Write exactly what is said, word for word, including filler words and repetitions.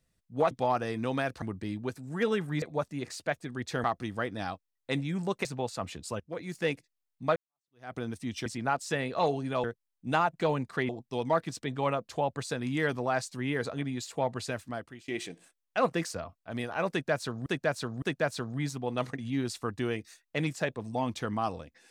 what bought a Nomad would be with really re- what the expected return property right now. And you look at the assumptions, like what you think might happen in the future. So you're not saying, oh, you know, not going crazy. The market's been going up twelve percent a year the last three years. I'm going to use twelve percent for my appreciation. I don't think so. I mean, I don't think that's a think that's a think that's a reasonable number to use for doing any type of long-term modeling.